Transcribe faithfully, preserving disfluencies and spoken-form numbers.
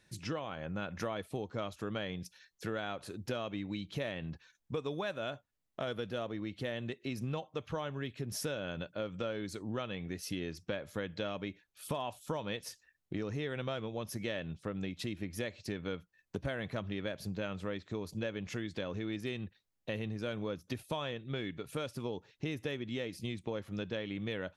It's dry, and that dry forecast remains throughout Derby weekend. But the weather over Derby weekend is not the primary concern of those running this year's Betfred Derby. Far from it. You'll hear in a moment once again from the chief executive of the parent company of Epsom Downs Racecourse, Nevin Truesdale, who is in, in his own words, defiant mood. But first of all, here's David Yates, newsboy from the Daily Mirror,